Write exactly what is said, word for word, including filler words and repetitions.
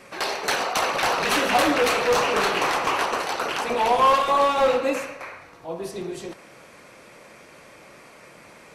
This is how you are supposed to do it. Sing all this, obviously musician.